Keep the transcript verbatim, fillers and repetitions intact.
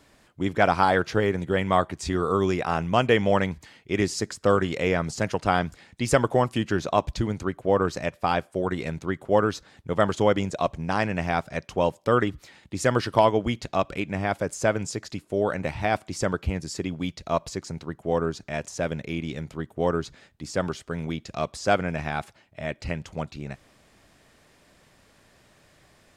We've got a higher trade in the grain markets here early on Monday morning. It is six thirty a.m. Central Time. December corn futures up two and three quarters at five forty and three quarters. November soybeans up nine and a half at twelve thirty. December Chicago wheat up eight and a half at seven sixty-four and a half. December Kansas City wheat up six and three quarters at seven eighty and three quarters. December spring wheat up seven and a half at ten twenty and a half.